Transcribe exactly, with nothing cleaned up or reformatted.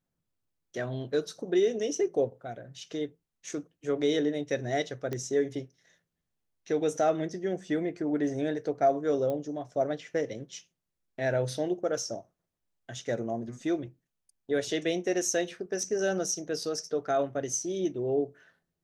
Que é um... Eu descobri, nem sei como, cara. Acho que chu- joguei ali na internet, apareceu, enfim. Que eu gostava muito de um filme que o gurizinho ele tocava o violão de uma forma diferente. Era O Som do Coração. Acho que era o nome do filme. E eu achei bem interessante, fui pesquisando, assim, pessoas que tocavam parecido, ou